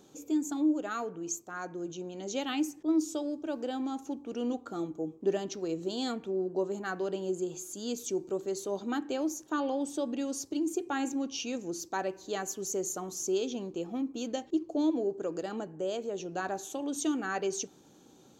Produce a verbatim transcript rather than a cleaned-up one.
A Extensão Rural do Estado de Minas Gerais lançou o programa Futuro no Campo. Durante o evento, o governador em exercício, o professor Matheus, falou sobre os principais motivos para que a sucessão seja interrompida e como o programa deve ajudar a solucionar este